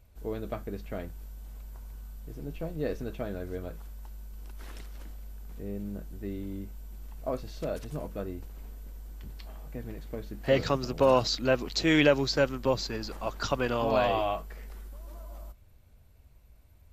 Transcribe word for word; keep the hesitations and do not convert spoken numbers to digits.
Or in the back of this train? Is it in the train? Yeah, it's in the train over here, mate. In the... Oh, it's a search. It's not a bloody... Oh, gave me an explosive... Here comes the boss. Level two level seven bosses are coming our Fuck. way.